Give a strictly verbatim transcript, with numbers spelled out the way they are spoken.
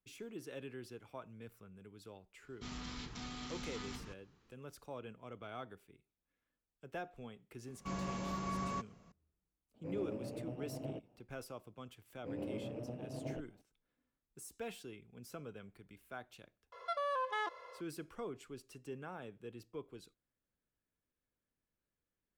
assured his editors at Houghton Mifflin that it was all true. Okay, they said, then let's call it an autobiography. At that point, Kaczynski changed his tune. He knew it was too risky to pass off a bunch of fabrications as truth, especially when some of them could be fact-checked. So his approach was to deny that his book was